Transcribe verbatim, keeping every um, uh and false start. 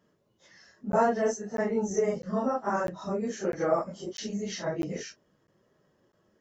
برجسته ترین ذهنها و قلبهای شجاع که چیزی شبیهش